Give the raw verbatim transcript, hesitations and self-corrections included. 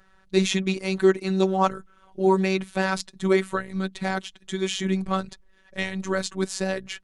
They should be anchored in the water, or made fast to a frame attached to the shooting punt, and dressed with sedge.